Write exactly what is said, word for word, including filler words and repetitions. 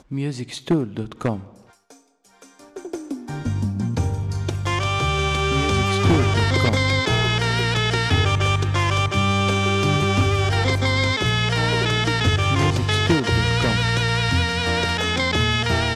music stool dot com.